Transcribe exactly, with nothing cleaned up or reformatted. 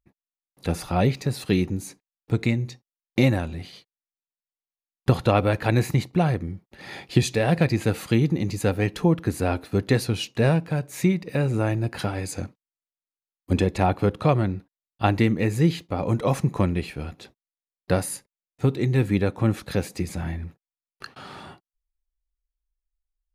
Das Reich des Friedens beginnt innerlich. Doch dabei kann es nicht bleiben. Je stärker dieser Frieden in dieser Welt totgesagt wird, desto stärker zieht er seine Kreise. Und der Tag wird kommen, an dem er sichtbar und offenkundig wird. Das wird in der Wiederkunft Christi sein.